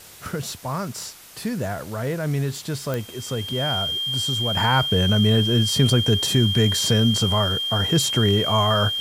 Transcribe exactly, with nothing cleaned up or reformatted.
response to that, right? I mean, it's just like, it's like, yeah, this is what happened. I mean, it, it seems like the two big sins of our, our history are